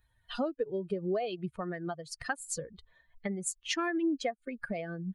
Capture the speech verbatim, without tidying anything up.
Hope it will give way before my mother's custard, and this charming Geoffrey Crayon